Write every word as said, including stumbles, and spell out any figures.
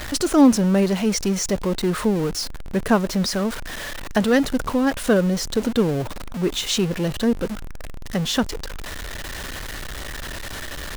Mister Thornton made a hasty step or two forwards, recovered himself, and went with quiet firmness to the door, which she had left open, and shut it.